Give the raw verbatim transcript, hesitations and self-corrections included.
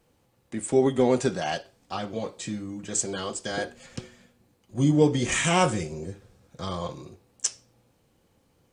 before we go into that, I want to just announce that we will be having um,